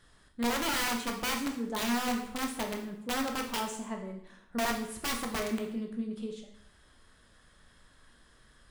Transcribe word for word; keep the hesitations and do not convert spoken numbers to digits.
Never mind, she had buzzed into a diagonal of twenty-seven and flung up her paws to heaven, her mind expressively making a communication.